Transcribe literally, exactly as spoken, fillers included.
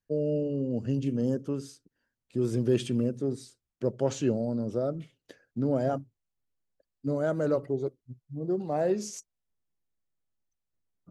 com rendimentos que os investimentos proporcionam, sabe? Não é, a- não é a melhor coisa do mundo, mas